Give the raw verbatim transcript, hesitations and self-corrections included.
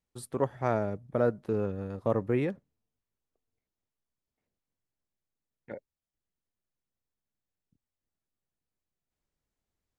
عاوز تروح آه، بلد آه، غربية.